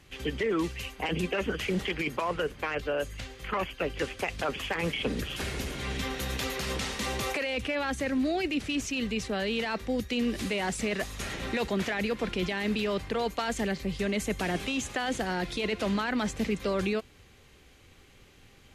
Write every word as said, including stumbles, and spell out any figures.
to do, and he doesn't seem to be bothered by the prospect of, of sanctions. Cree que va a ser muy difícil disuadir a Putin de hacer lo contrario, porque ya envió tropas a las regiones separatistas, a, quiere tomar más territorio.